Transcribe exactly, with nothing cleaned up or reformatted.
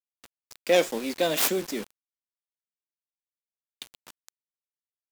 Careful, he's gonna shoot you.